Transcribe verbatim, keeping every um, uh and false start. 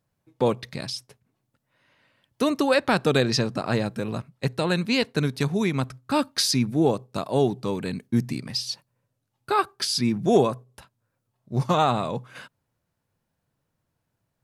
Podcast. Tuntuu epätodelliselta ajatella, että olen viettänyt jo huimat kaksi vuotta outouden ytimessä. Kaksi vuotta! Wow!